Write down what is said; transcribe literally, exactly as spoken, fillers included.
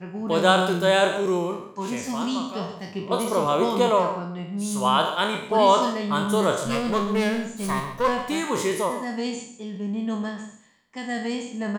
पदार्थ तयार करून शेफान म्हाका असो प्रभावीत केलो. स्वाद आनी पोत हांचो रचनात्मक मेळ सामको ते भशेचो.